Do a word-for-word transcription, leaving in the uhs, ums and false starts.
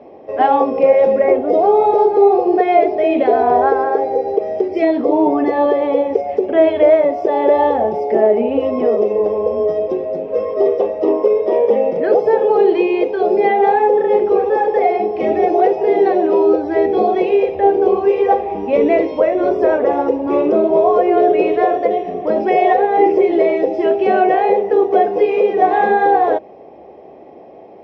Aunque pregunto dónde te irás, si alguna vez regresarás, cariño. Los arbolitos me harán recordarte, que demuestren la luz de todita tu vida, y en el pueblo sabrán, no, no voy a olvidarte, pues verás el silencio que habrá en tu partida.